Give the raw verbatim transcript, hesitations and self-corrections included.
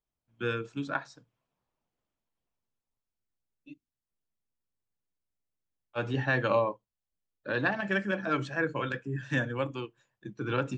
بفلوس احسن. اه دي حاجه اه. آه، لا انا كده كده الحقيقة مش عارف اقول لك ايه يعني برضو. انت دلوقتي